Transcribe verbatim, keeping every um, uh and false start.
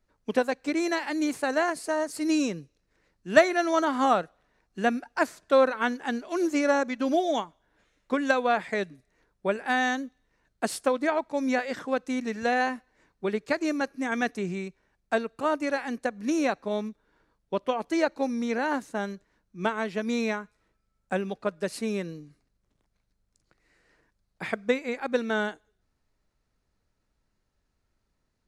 متذكرين أني ثلاث سنين ليلا ونهار لم أفتر عن أن أنذر بدموع كل واحد. والآن أستودعكم يا إخوتي لله ولكلمة نعمته القادرة أن تبنيكم وتعطيكم ميراثا مع جميع المقدسين. أحبائي، قبل ما